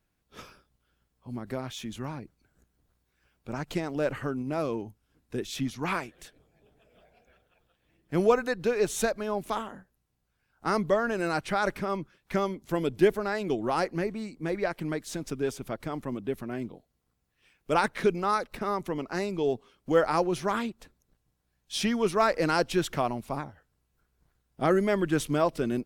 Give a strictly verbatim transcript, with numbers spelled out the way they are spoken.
Oh my gosh, she's right. But I can't let her know that she's right. And what did it do? It set me on fire. I'm burning, and I try to come come from a different angle, right? Maybe, maybe I can make sense of this if I come from a different angle. But I could not come from an angle where I was right. She was right, and I just caught on fire. I remember just melting, and,